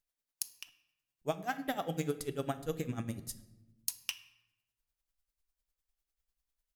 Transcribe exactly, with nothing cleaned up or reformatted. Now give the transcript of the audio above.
Waganda ongeyo tedo matoke mamit.